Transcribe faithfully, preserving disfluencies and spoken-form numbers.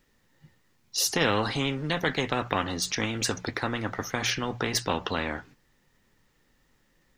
Still, he never gave up on his dreams of becoming a professional baseball player.